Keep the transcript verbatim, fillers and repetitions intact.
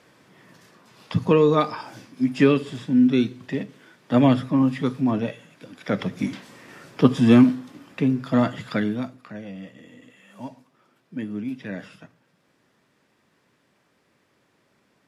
ところが道を進んでいってダマスコの近くまで来たとき、突然天から光が彼を巡り照らした。